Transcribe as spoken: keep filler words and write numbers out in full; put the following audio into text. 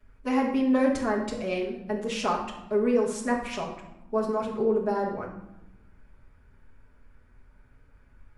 There had been no time to aim, and the shot, a real snapshot, was not at all a bad one.